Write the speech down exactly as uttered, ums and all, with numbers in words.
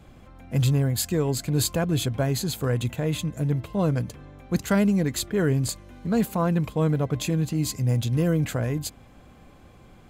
Engineering skills can establish a basis for education and employment. With training and experience, you may find employment opportunities in engineering trades,